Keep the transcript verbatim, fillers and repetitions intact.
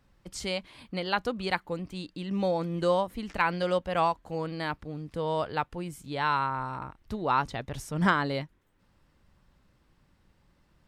Invece nel lato B racconti il mondo, filtrandolo però con appunto la poesia tua, cioè personale.